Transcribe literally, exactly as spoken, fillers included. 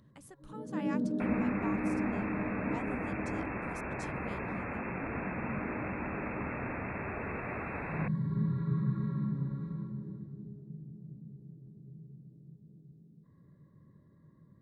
I suppose I ought to give my box to them rather than to Presbyterian heathen.